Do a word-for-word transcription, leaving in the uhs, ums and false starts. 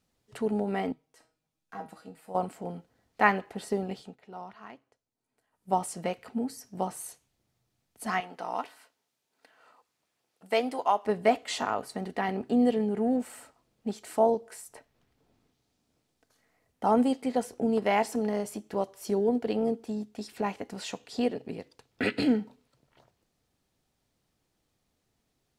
Tourmoment einfach in Form von deiner persönlichen Klarheit, was weg muss, was sein darf. Wenn du aber wegschaust, wenn du deinem inneren Ruf nicht folgst, dann wird dir das Universum eine Situation bringen, die dich vielleicht etwas schockieren wird.